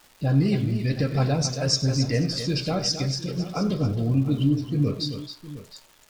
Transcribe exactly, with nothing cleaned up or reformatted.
Daneben wird der Palast als Residenz für Staatsgäste und anderen hohen Besuch genutzt.